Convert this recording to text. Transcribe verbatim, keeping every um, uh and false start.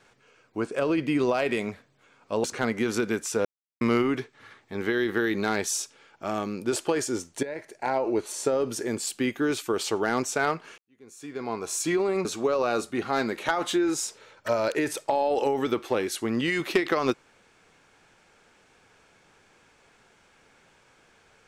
with L E D lighting. It kind of gives it its uh, mood, and very, very nice. Um, this place is decked out with subs and speakers for surround sound. You can see them on the ceiling as well as behind the couches. Uh, it's all over the place. When you kick on the